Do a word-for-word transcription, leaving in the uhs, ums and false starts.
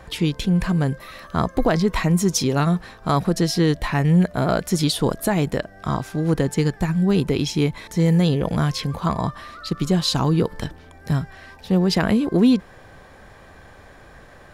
去听他们啊，不管是谈自己啦啊，或者是谈呃自己所在的啊服务的这个单位的一些这些内容啊情况哦，是比较少有的啊，所以我想哎，无意